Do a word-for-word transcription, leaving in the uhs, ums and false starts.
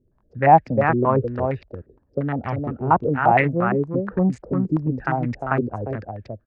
Werken beleuchtet, sondern auf die Art und Weise, wie Kunst im digitalen Zeitalter